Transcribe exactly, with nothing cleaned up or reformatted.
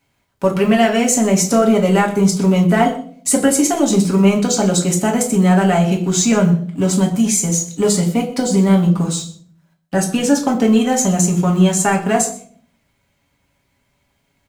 Por primera vez en la historia del arte instrumental, se precisan los instrumentos a los que está destinada la ejecución, los matices, los efectos dinámicos. Las piezas contenidas en las sinfonías sacras